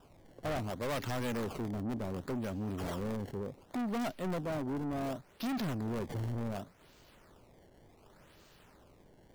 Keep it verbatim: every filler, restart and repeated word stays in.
အဲ့ဒါဟာဘဝထားခဲ့တဲ့အချိန်မှာမြတ်တာကိုတုံ့ပြန်မှုတွေပါပဲဆိုတော့သူကအင်မတန်ဝေဒနာပြင်းထန်နေတဲ့ဂျာန်က